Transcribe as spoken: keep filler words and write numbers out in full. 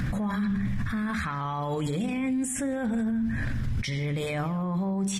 花好颜色直流情。